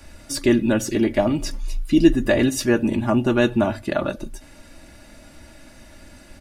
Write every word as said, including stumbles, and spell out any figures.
gelten als elegant, viele Details werden in Handarbeit nachgearbeitet.